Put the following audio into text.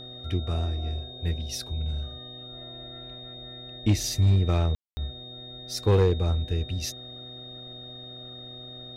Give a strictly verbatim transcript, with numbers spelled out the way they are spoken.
doba je nevýzkumná. I snívám s kolébám té písně.